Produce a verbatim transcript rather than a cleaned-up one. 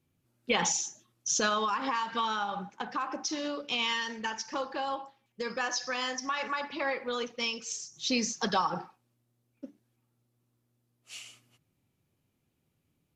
Yes. So I have um, a cockatoo, and that's Coco. They're best friends. My, my parrot really thinks she's a dog.